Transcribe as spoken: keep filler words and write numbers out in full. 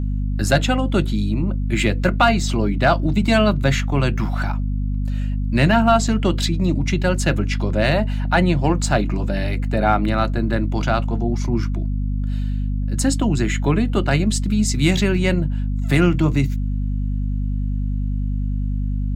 Začalo to tím, že trpajs Lojda uviděl ve škole ducha. Nenahlásil to třídní učitelce Vlčkové ani Holcajtlové, která měla ten den pořádkovou službu. Cestou ze školy to tajemství svěřil jen Fildovi